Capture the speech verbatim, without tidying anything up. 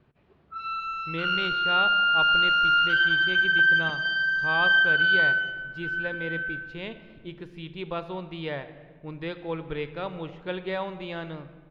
में म्हेशा अपने पिछले शीशे गी दिक्खनां, खास करियै जिसलै मेरे पिच्छें इक सिटी बस्स होंदी ऐ। उं'दे कोल ब्रेकां मुश्कल गै होंदियां न।